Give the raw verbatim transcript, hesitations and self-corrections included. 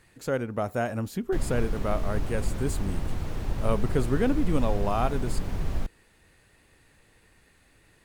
Excited about that, and I'm super excited about our guest this week uh, because we're going to be doing a lot of this